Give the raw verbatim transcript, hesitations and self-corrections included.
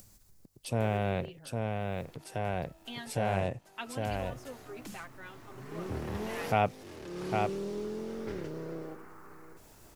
ใช่ใช่ใช่And ใช่ uh, I want to ใช่ give also a brief background on the Ford ค Mustang. รับครับ